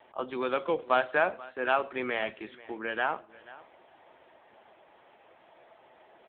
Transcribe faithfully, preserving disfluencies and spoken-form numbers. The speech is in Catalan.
El jugador que ho faça serà el primer qui es cobrarà